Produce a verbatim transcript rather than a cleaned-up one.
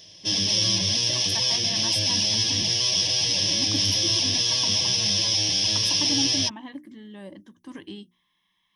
أقصى حاجة مثلًا ممكن تفتكري أقصى حاجة ممكن يعملها لِك ال الدكتور إيه؟